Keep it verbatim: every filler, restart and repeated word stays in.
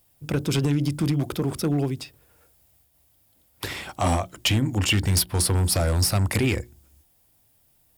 pretože nevidí tú rybu, ktorú chce uloviť. A čím určitým spôsobom sa aj on sám kryje?